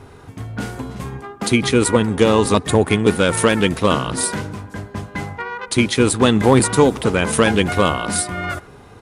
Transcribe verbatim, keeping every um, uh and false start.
Teachers when girls are talking with their friend in class. Teachers when boys talk to their friend in class.